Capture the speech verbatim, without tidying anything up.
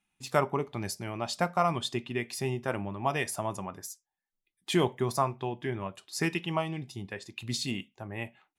エシカルコレクトネスのような下からの指摘で規制に至るものまで様々です。中国共産党というのはちょっと性的マイノリティに対して厳しいため、